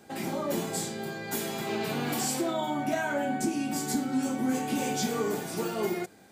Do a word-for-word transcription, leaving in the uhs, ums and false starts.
Coat. Stone guaranteed to lubricate your throat.